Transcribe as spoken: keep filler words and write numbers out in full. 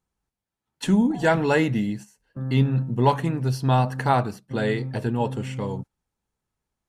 Two young ladies in blocking the smart car display at an auto show.